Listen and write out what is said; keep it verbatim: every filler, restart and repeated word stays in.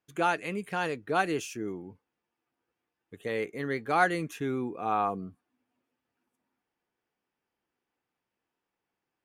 got any kind of gut issue, okay, in regarding to um,